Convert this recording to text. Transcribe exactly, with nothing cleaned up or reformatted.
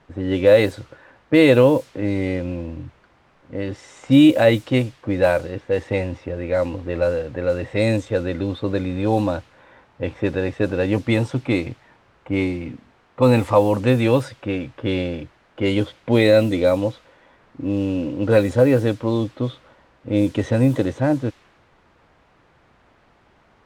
se llegue a eso. Pero em, eh, sí hay que cuidar esa esencia, digamos, de la, de la decencia, del uso del idioma, etcétera, etcétera. Yo pienso que, que con el favor de Dios, que, que, que ellos puedan, digamos, mm, realizar y hacer productos eh, que sean interesantes.